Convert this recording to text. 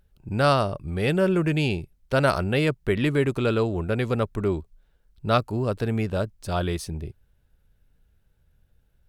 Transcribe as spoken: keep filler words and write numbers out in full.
నా మేనల్లుడిని తన అన్నయ్య పెళ్లి వేడుకలలో ఉండనివ్వనప్పుడు నాకు అతని మీద జాలేసింది.